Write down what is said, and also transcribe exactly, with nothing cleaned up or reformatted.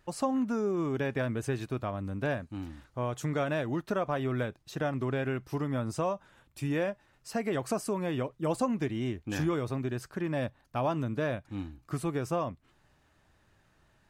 여성들에 대한 메시지도 나왔는데 음. 어, 중간에 울트라 바이올렛이라는 노래를 부르면서 뒤에 세계 역사송의 여, 여성들이 네. 주요 여성들이 스크린에 나왔는데 음. 그 속에서